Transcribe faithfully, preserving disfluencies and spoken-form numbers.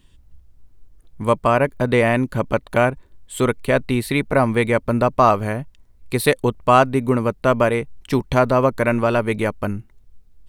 ਵਪਾਰਕ ਅਧਿਐਨ ਖਪਤਕਾਰ ਸੁਰੱਖਿਆ ਤੀਸਰੀ ਭਰਮ ਵਿਗਿਆਪਨ ਦਾ ਭਾਵ ਹੈ, ਕਿਸੇ ਉਤਪਾਦ ਦੀ ਗੁਣਵੱਤਾ ਬਾਰੇ ਝੂਠਾ ਦਾਅਵਾ ਕਰਨ ਵਾਲਾ ਵਿਗਿਆਪਨ।